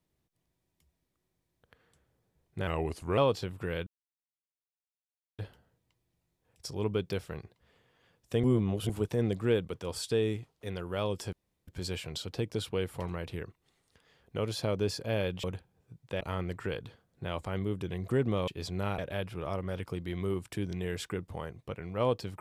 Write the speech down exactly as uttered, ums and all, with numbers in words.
Now with relative grid, it's a little bit different. Things will move within the grid, but they'll stay in their relative position. So take this waveform right here. Notice how this edge that on the grid. Now if I moved it in grid mode, is not that edge would automatically be moved to the nearest grid point, but in relative